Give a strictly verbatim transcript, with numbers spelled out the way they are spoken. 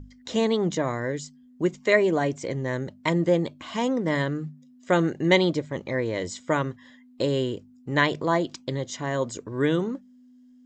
canning jars with fairy lights in them and then hang them from many different areas, from a night light in a child's room